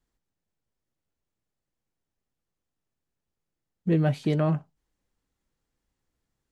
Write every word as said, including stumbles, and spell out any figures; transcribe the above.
Me imagino.